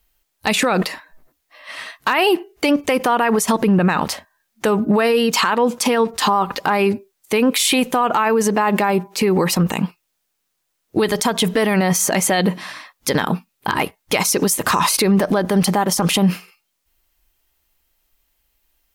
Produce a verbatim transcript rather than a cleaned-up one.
I shrugged. I think they thought I was helping them out. The way Tattletale talked, I think she thought I was a bad guy too or something. With a touch of bitterness, I said, Dunno, I guess it was the costume that led them to that assumption.